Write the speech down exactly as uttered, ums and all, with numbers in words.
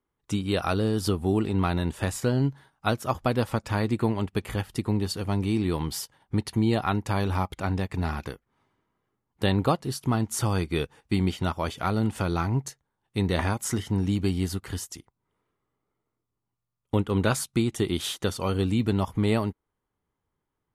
die ihr alle sowohl in meinen Fesseln als auch bei der Verteidigung und Bekräftigung des Evangeliums mit mir Anteil habt an der Gnade. Denn Gott ist mein Zeuge, wie mich nach euch allen verlangt, in der herzlichen Liebe Jesu Christi. Und um das bete ich, dass eure Liebe noch mehr und